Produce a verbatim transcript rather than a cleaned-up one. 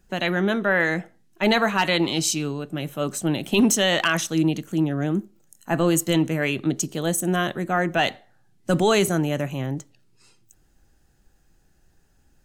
But I remember I never had an issue with my folks when it came to, Ashley, you need to clean your room. I've always been very meticulous in that regard. But the boys, on the other hand,